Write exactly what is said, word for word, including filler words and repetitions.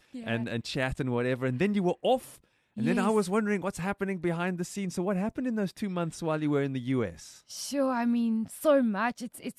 yeah. and, and chat and whatever. And then you were off. And yes. then I was wondering what's happening behind the scenes. So what happened in those two months while you were in the U S? Sure. I mean, so much. It's it's